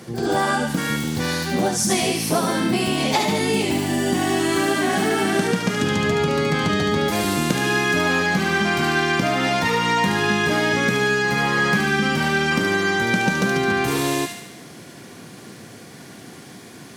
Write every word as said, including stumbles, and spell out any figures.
Love was made for me and you.